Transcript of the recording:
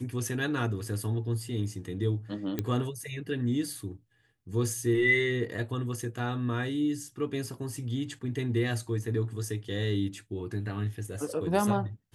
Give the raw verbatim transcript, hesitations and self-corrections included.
em que você não é nada, você é só uma consciência, entendeu? E Uhum. quando você entra nisso, você é quando você tá mais propenso a conseguir, tipo, entender as coisas, entender o que você quer e, tipo, tentar manifestar essas coisas, Velma, sabe?